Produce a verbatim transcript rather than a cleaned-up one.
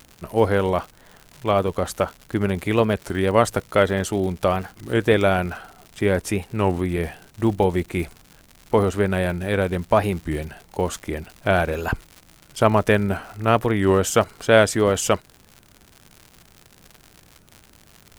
ohella laatokasta kymmenen kilometriä vastakkaiseen suuntaan. Etelään sijaitsi Novije Duboviki Pohjois-Venäjän eräiden pahimpien koskien äärellä. Samaten naapurijoessa, Sääsjoessa,